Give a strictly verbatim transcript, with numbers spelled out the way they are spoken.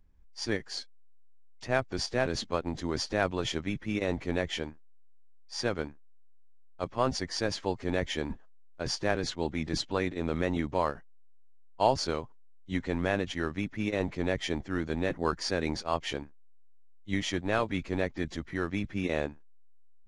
six. Tap the status button to establish a V P N connection. seven. Upon successful connection, a status will be displayed in the menu bar. Also, you can manage your V P N connection through the network settings option. You should now be connected to PureVPN.